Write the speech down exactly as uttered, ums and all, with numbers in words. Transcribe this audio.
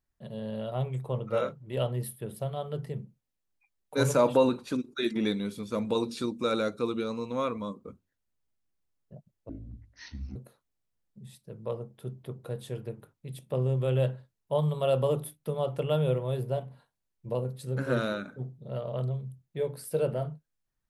Ee, hangi konuda Ha? bir anı istiyorsan anlatayım. Konu Mesela işte balıkçılıkla ilgileniyorsun sen. Balıkçılıkla alakalı bir anın var mı abi? balık, işte balık tuttuk, kaçırdık. Hiç balığı böyle on numara balık tuttuğumu hatırlamıyorum. O yüzden balıkçılıkla ilgili He. çok e, anım yok. Sıradan.